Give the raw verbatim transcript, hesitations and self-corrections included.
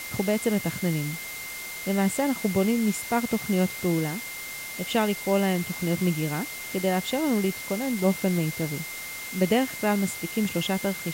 אנחנו בעצם מתכננים. למעשה אנחנו בונים מספר תוכניות פעולה, אפשר לקרוא להן תוכניות מגירה, כדי לאפשר לנו להתכונן באופן מיטבי. בדרך כלל מספיקים שלושה תרחישים